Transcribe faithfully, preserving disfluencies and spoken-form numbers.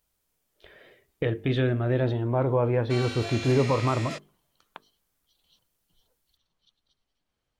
El piso de madera, sin embargo, había sido sustituido por mármol.